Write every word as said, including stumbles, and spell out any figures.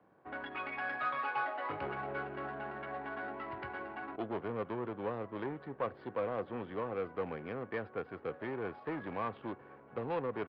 O governador Eduardo Leite participará às onze horas da manhã desta sexta-feira, seis de março, da nona abertura